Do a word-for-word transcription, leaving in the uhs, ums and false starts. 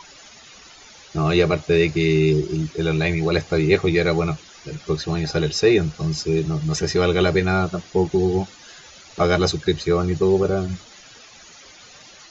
No, y aparte de que el, el online igual está viejo y ahora, bueno, el próximo año sale el seis, entonces no, no sé si valga la pena tampoco pagar la suscripción y todo para,